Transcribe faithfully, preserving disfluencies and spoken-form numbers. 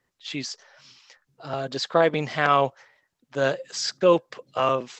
she's uh, describing how the scope of